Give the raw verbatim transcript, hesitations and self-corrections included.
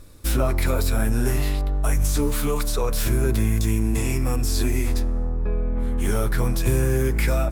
Flackert ein Licht, ein Zufluchtsort für die, die niemand sieht. Jörg und Ilka